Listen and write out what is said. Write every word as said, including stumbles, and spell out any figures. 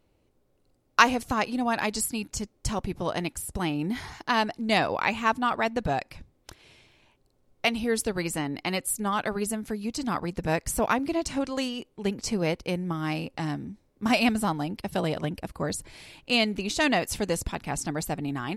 I have thought, you know what, I just need to tell people and explain. Um, no, I have not read the book. And here's the reason. And it's not a reason for you to not read the book. So I'm going to totally link to it in my um, my Amazon link, affiliate link, of course, in the show notes for this podcast number seventy-nine.